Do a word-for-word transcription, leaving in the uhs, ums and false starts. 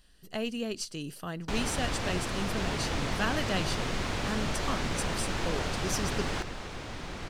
A D H D find research-based information, validation and tons of support. This is the